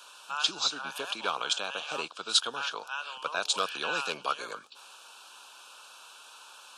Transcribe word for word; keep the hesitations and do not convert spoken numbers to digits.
two hundred fifty dollars to have a headache for this commercial. But that's not the only thing bugging him.